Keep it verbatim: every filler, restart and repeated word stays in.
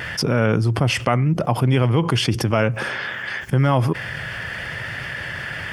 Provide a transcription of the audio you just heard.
äh, super spannend, auch in ihrer Wirkgeschichte, weil wenn man auf